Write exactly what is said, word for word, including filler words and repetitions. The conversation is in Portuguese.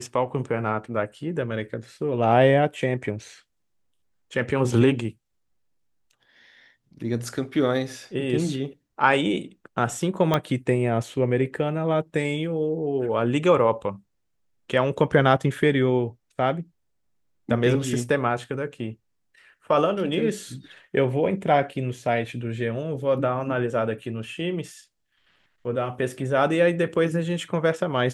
principal campeonato daqui da América do Sul, lá é a Champions. Champions League. Liga dos Campeões. Isso. Entendi. Aí, assim como aqui tem a Sul-Americana, lá tem o, a Liga Europa, que é um campeonato inferior, sabe? Da mesma Entendi. sistemática daqui. Falando Que nisso, interessante. eu vou entrar aqui no site do G um, vou dar uma analisada aqui nos times, vou dar uma pesquisada e aí depois a gente conversa mais.